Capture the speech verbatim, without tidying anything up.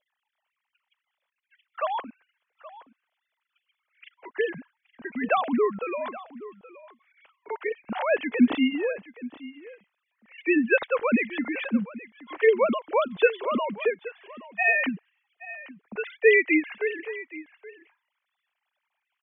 Okay, let me download the log. Okay, now as you can see here, as you can see here, still just a one execution, one execution. Okay, one of one, just one object, just one object. And the state is filled, it is filled.